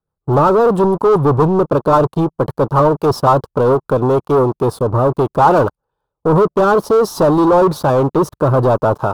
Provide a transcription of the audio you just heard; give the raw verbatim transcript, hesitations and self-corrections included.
नागार्जुन को विभिन्न प्रकार की पटकथाओं के साथ प्रयोग करने के उनके स्वभाव के कारण उन्हें प्यार से सेल्युलॉइड साइंटिस्ट कहा जाता था।